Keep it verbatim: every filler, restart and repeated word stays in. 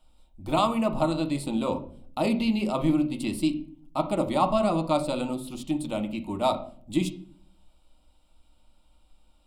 గ్రామీణ భారతదేశంలో ఐటీని అభివృద్ధి చేసి అక్కడ వ్యాపార అవకాశాలను సృష్టించడానికి కూడా జిష్